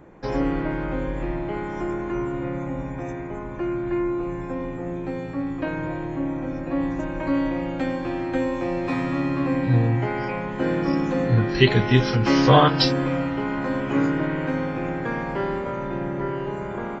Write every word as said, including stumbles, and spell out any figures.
Pick a different font.